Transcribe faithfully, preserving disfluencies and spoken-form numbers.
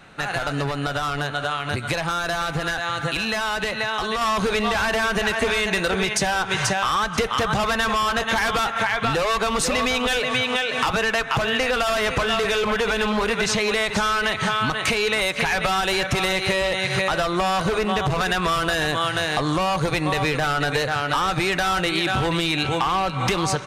കടന്നു വന്നതാണ്. വിഗ്രഹാരാധന ഇല്ലാതെ അല്ലാഹുവിന്റെ ആരാധനയ്ക്ക് വേണ്ടി നിർമ്മിച്ച ആദ്യത്തെ ഭവനമാണ് കഅബ. ലോക മുസ്ലിമീങ്ങൾ അവരുടെ പള്ളികളായ പള്ളികൾ മുഴുവനും ഒരു ദിശയിലേക്കാണ്, മക്കയിലെ കഅബാലയത്തിലേക്ക്. അത് അല്ലാഹുവിന്റെ ഭവനമാണ്, അല്ലാഹുവിന്റെ വീടാണത്. ആ വീടാണ് ഈ ഭൂമിയിൽ ആദ്യം